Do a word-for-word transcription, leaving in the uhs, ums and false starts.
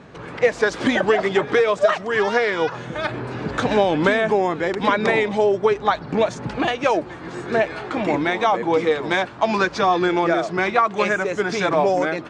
S S P ringing your bells, that's real hell. Come on, man. Keep going, baby. Keep My going. name hold weight like blunts. Man, yo, man, come on, man. Y'all go ahead, man. I'm gonna let y'all in on this, man. Y'all go ahead and finish that off, man.